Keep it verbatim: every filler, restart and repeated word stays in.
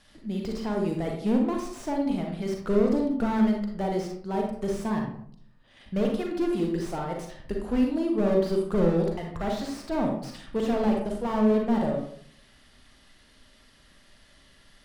me to tell you that you must send him his golden garment that is like the sun. Make him give you, besides, the queenly robes of gold and precious stones, which are like the flowery meadow.